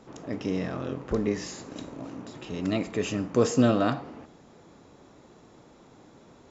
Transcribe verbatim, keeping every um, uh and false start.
okay I will put this okay next question personal ah